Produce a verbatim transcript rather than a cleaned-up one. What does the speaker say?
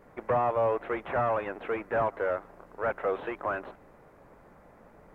Bravo, three Charlie and three Delta, retro sequence.